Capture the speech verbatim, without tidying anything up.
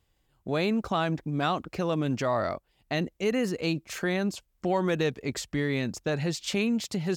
Wayne climbed Mount Kilimanjaro, and it is a transformative experience that has changed his